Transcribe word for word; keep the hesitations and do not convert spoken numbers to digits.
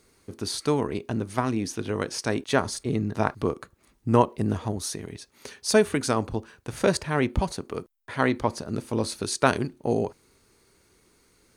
of the story and the values that are at stake just in that book, not in the whole series. So, for example, the first Harry Potter book, Harry Potter and the Philosopher's Stone, or